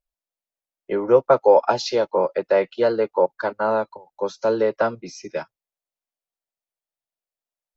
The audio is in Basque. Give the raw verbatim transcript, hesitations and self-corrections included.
Europako, Asiako eta ekialdeko Kanadako kostaldeetan bizi da.